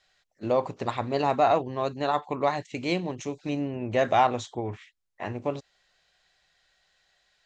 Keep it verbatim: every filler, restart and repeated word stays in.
اللي هو كنت بحملها بقى ونقعد نلعب كل واحد في جيم ونشوف مين جاب اعلى سكور. يعني كل